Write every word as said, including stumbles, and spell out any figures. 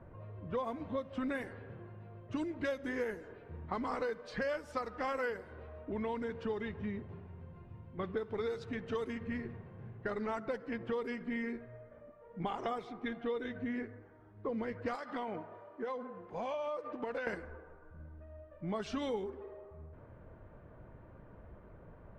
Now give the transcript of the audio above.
जो हमको चुने, चुन के दिए, हमारे छह सरकारें उन्होंने चोरी की। मध्य प्रदेश की चोरी की, कर्नाटक की चोरी की, महाराष्ट्र की चोरी की। तो मैं क्या कहूं, ये बहुत बड़े मशहूर